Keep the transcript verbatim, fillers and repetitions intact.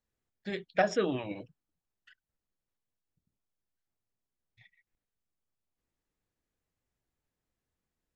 对，但是我